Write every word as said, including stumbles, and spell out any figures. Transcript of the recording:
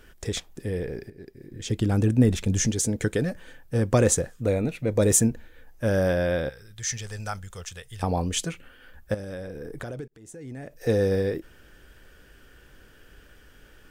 teş, e, şekillendirdiğine ilişkin düşüncesinin kökeni e, Bares'e dayanır ve Bares'in e, düşüncelerinden büyük ölçüde ilham almıştır. E, Garabet Bey ise yine e,